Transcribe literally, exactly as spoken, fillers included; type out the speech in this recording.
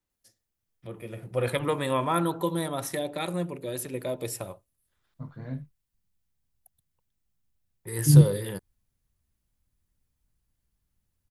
Porque, le- por ejemplo, mi mamá no come demasiada carne porque a veces le cae pesado. Ok. Eso es.